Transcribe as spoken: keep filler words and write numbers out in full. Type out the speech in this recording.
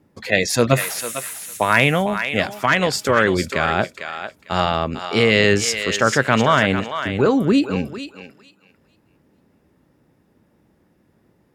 Okay, so the, okay, so the final, final yeah, final yeah, story final we've story got, we've got um, um, is, is for Star Trek Online, Star Trek Online Wil Wheaton. Wil Wheaton